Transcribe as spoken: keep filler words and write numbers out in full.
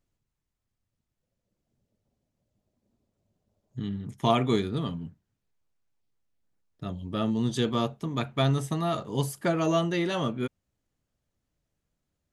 Hmm, Fargo'ydu değil mi bu? Tamam, ben bunu cebe attım. Bak, ben de sana Oscar alan değil ama